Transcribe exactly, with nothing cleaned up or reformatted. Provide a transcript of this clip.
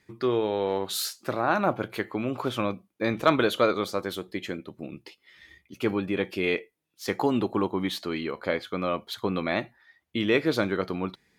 Molto strana perché comunque sono entrambe le squadre sono state sotto i cento punti, il che vuol dire che secondo quello che ho visto io, ok, secondo, secondo me i Lakers hanno giocato molto